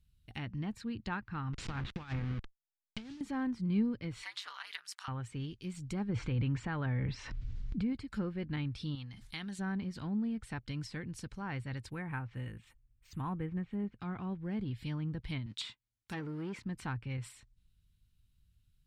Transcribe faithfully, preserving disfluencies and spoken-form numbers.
at netsuite.com slash wired. Amazon's new essential items policy is devastating sellers. Due to COVID nineteen, Amazon is only accepting certain supplies at its warehouses. Small businesses are already feeling the pinch. By Luis Mitsakis.